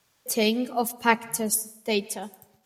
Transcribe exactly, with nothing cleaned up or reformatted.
Editing of packed test data.